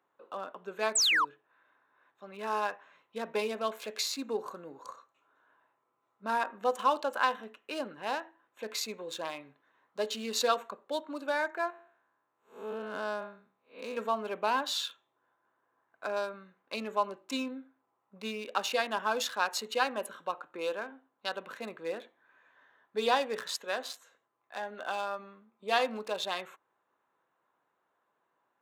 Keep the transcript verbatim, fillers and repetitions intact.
uh, op de werkvloer. Van ja, ja, ben je wel flexibel genoeg? Maar wat houdt dat eigenlijk in, hè? Flexibel zijn. Dat je jezelf kapot moet werken? Uh, een of andere baas? Um, een of ander team? Die als jij naar huis gaat, zit jij met de gebakken peren? Ja, dan begin ik weer. Ben jij weer gestrest? En um, jij moet daar zijn voor.